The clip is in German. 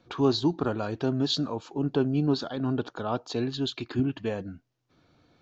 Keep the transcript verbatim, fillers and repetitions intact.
Temperatur-Supraleiter müssen auf unter minus hundert Grad Celsius gekühlt werden.